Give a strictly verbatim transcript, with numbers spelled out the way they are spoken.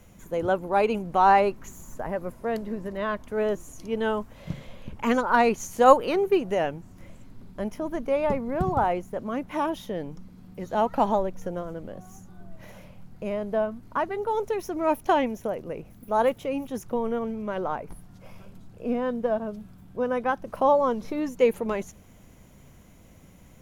So they love riding bikes. I have a friend who's an actress, you know, and I so envied them until the day I realized that my passion is Alcoholics Anonymous. And uh, I've been going through some rough times lately. A lot of changes going on in my life. And uh, when I got the call on Tuesday for my